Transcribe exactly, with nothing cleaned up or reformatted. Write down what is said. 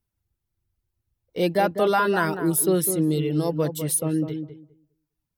Ị gatụla n'ụsọ osimiri n'ụbọchị Sọnde?